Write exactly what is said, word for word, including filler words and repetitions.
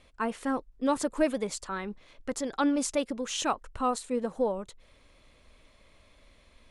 I felt not a quiver this time, but an unmistakable shock passed through the horde.